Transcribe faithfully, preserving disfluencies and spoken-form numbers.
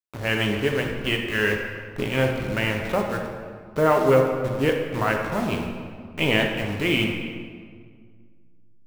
having given it ere the innocent man suffered, thou wilt forget my claim, and, indeed,